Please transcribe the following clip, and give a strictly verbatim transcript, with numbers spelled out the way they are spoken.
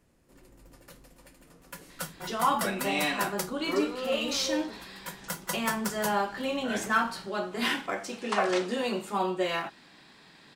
Job and they have a good education, and uh, cleaning is not what they're particularly doing from their